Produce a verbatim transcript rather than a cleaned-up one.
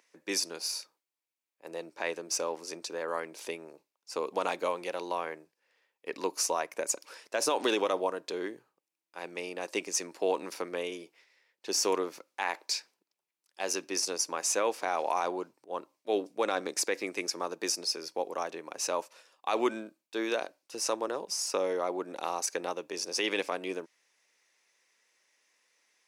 business and then pay themselves into their own thing. So when I go and get a loan, it looks like that's that's not really what I want to do. I mean, I think it's important for me to sort of act as a business myself, how I would want, well, when I'm expecting things from other businesses, what would I do myself? I wouldn't do that to someone else, so I wouldn't ask another business, even if I knew them.